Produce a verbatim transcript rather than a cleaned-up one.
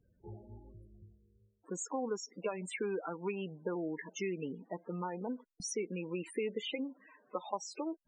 The school is going through a rebuild journey at the moment, certainly refurbishing the hostel.